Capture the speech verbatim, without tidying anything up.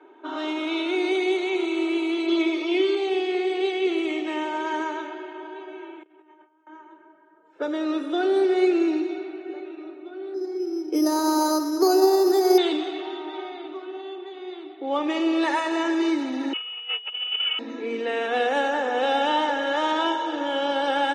فمن ظلم إلى ظلم ومن ألم إلى